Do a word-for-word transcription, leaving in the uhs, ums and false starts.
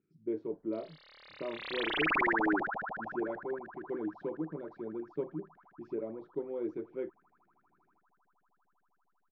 de soplar tan fuerte que hiciera con, que con el soplo, con la acción del soplo, hiciéramos como ese efecto.